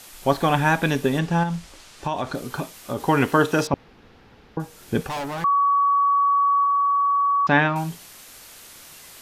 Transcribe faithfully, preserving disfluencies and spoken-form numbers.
what's going to happen at the end time? Paul, according to First Thessalonians, that Paul writes sound